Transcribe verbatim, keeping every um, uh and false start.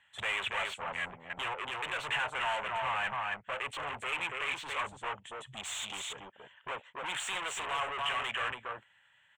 today's wrestling. And, you know, it, it doesn't happen all the time, but it's when baby faces are booked to be stupid. Look, we've seen this a lot with Johnny Gargano.